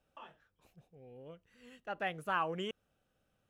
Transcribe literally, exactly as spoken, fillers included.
โอ้โหจะแต่งเสาร์นี้